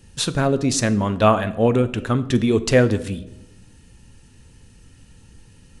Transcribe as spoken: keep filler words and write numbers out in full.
Municipality send mandat an order to come to the Hôtel de Ville.